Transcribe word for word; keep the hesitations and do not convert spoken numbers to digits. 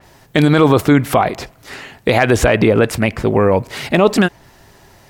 In the middle of a food fight, they had this idea, let's make the world. And ultimately,